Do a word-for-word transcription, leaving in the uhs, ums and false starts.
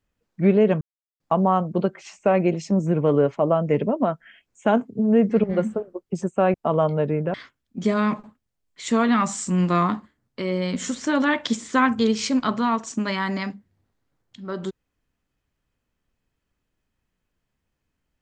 Gülerim. Aman bu da kişisel gelişim zırvalığı falan derim ama sen ne Hı hı. durumdasın bu kişisel alanlarıyla? Ya şöyle aslında e, şu sıralar kişisel gelişim adı altında yani böyle